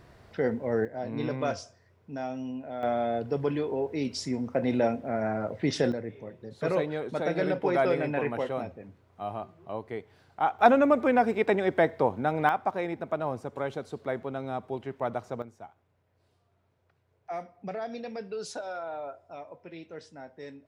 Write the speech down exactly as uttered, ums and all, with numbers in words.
firm or uh, mm. nilabas ng uh, W O H yung kanilang uh, official report. So, pero inyo, matagal na po ito na na-report natin. Aha, okay. Uh, ano naman po yung nakikita niyong epekto ng napakainit na panahon sa presyo at supply po ng uh, poultry products sa bansa? Uh, marami naman doon sa uh, operators natin